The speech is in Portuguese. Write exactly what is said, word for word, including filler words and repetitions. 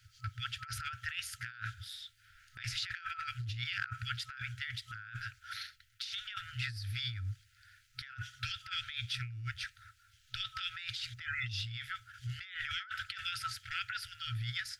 a ponte passava três carros. Aí você chegava lá um dia, a ponte estava interditada, tinha um desvio que era totalmente lúdico, totalmente inteligível, melhor do que nossas próprias rodovias,